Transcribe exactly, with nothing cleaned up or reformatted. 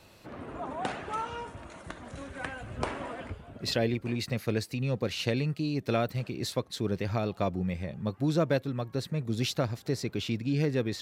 Israeli police ने फ़लस्तीनियों पर shelling की। इतलात हैं कि इस वक्त सूरत हाल काबू में है। मकबूजा बैतुल मक़दस में गुज़िश्ता हफ्ते से कशीदगी है, जब